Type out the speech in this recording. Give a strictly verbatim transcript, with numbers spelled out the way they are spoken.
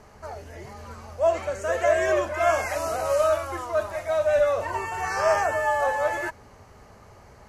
Ô, Lucas, sai daí, Lucas! Agora o bicho vai pegar, velho!